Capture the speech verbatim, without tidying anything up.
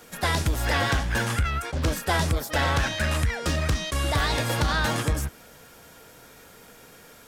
Gusta, gusta, gusta.